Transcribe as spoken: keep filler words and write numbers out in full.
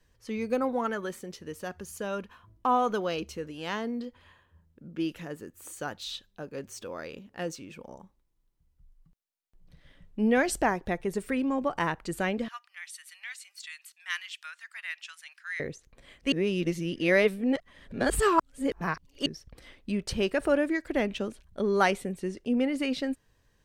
So you're going to want to listen to this episode all the way to the end because it's such a good story, as usual. Nurse Backpack is a free mobile app designed to help nurses and nursing students manage both their credentials and careers. You take a photo of your credentials, licenses, immunizations,